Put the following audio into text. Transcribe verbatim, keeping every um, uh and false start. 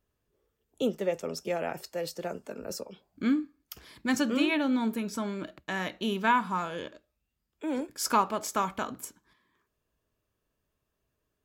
inte vet vad de ska göra efter studenten eller så. Mm. Men så mm. det är då någonting som eh, Eva har mm. skapat, startat.